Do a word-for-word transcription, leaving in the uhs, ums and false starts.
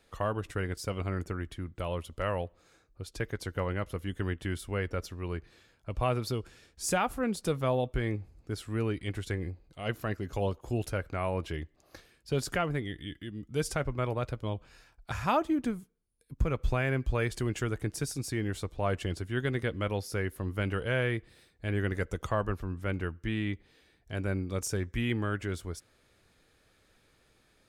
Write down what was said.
C A R B is trading at seven hundred thirty-two dollars a barrel. Those tickets are going up. So if you can reduce weight, that's really a positive. So Safran's developing this really interesting, I frankly call it cool technology. So it's got me thinking, you, you, this type of metal, that type of metal. How do you de- put a plan in place to ensure the consistency in your supply chain? So if you're going to get metal, say, from vendor A, and you're going to get the carbon from vendor B, and then let's say B merges with